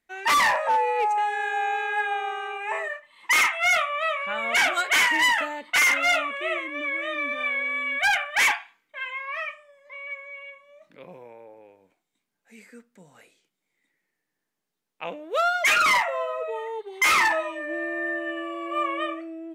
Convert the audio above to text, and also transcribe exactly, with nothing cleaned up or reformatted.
How much is that dog in the window? Oh, are you a good boy? Oh, whoa, whoa, whoa, whoa, whoa.